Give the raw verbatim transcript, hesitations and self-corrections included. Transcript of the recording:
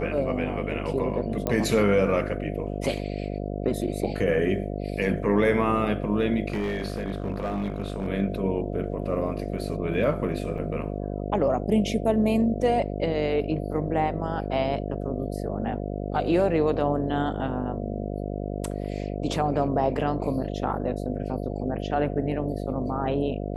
Bene, va bene, va bene. Ho, penso di aver capito. Sì, sì, sì. Ok, e il problema, i problemi che stai riscontrando in questo momento per portare avanti questa tua idea, quali sarebbero? Allora, principalmente eh, il problema è la produzione. Ah, io arrivo da un, uh, diciamo, da un background commerciale, ho sempre fatto commerciale, quindi non mi sono mai